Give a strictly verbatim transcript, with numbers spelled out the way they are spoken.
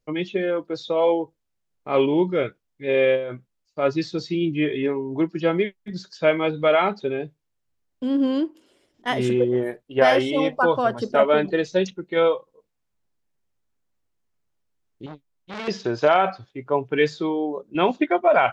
Normalmente é, o pessoal aluga, é, faz isso assim, de, em um grupo de amigos que sai mais barato, né? Uhum. É, tipo, eles E, e fecham o aí, poxa, mas pacote para estava tudo. interessante porque eu, isso, exato, fica um preço, não fica barato,